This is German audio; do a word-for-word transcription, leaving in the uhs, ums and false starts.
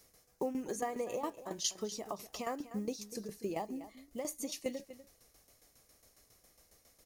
Um seine Erbansprüche auf Kärnten nicht zu gefährden, lässt sich Philipp